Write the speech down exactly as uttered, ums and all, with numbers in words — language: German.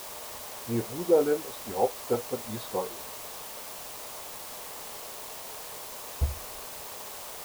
Jerusalem ist die Hauptstadt von Israel.